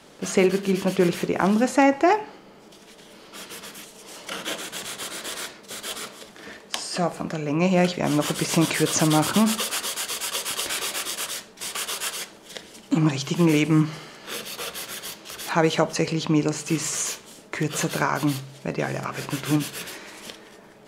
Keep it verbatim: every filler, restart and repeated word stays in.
Dasselbe gilt natürlich für die andere Seite. So, von der Länge her, ich werde noch ein bisschen kürzer machen. Im richtigen Leben habe ich hauptsächlich Mädels, die es kürzer tragen, weil die alle arbeiten tun.